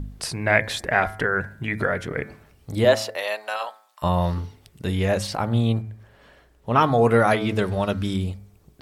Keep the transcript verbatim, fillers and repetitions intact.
next after you graduate? Yes and no. Um, the yes, I mean, when I'm older, I either want to be